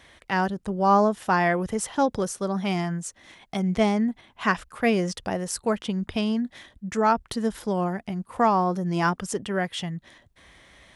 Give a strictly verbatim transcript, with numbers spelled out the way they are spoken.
out at the wall of fire with his helpless little hands, and then, half crazed by the scorching pain, dropped to the floor and crawled in the opposite direction.